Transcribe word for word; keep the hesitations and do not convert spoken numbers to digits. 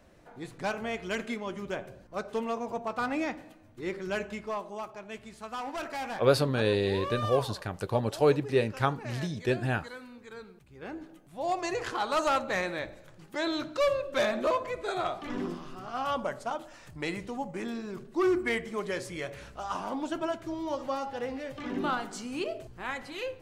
इस घर में एक लड़की मौजूद है और तुम लोगों को पता नहीं है एक लड़की को अगवा करने की सजा उम्र कैद है. Og hvad så med den Horsens kamp der kommer? Tror I det bliver en kamp lige den her? किरण वो मेरी खालाजाद बहन है बिल्कुल बहनों की तरह. हाँ बट साहब मेरी तो वो बिल्कुल बेटियों जैसी है. हम उसे भला क्यों अगवा करेंगे? माँ जी. हाँ जी